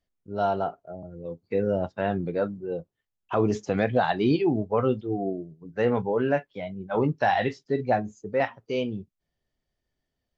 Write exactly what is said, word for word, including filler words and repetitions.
لا لا، آه، لو كده فاهم بجد، حاول استمر عليه. وبرضه زي ما بقول لك، يعني لو انت عرفت ترجع للسباحة تاني